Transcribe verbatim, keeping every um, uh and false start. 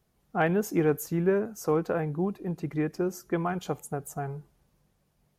Eines ihrer Ziele sollte ein gut integriertes Gemeinschaftsnetz sein.